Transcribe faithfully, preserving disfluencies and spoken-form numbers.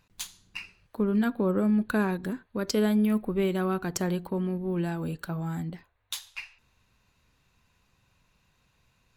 Ku lunaku olw'omukaaga watera nnyo okubeerawo akatale k'omubuulaawo e Kawanda.